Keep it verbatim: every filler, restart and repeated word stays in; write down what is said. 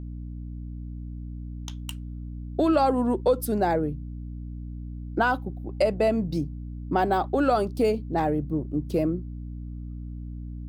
ụlọ ruru otu narị n'akụkụ ebe m bi, mana ụlọ nke narị bụ nke m.